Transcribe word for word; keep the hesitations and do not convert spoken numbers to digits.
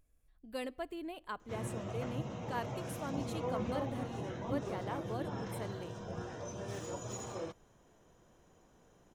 गणपतीने आपल्या सोंडेने कार्तिक स्वामीची कंबर धरली व त्याला वर उचलले.